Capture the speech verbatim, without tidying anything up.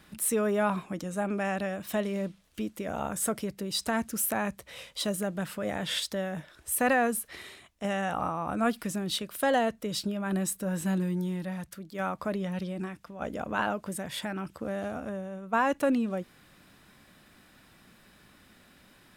funkciója, hogy az ember felépíti a szakértői státuszát, és ezzel befolyást szerez a nagy közönség felett, és nyilván ezt az előnyére tudja a karrierjének, vagy a vállalkozásának váltani, vagy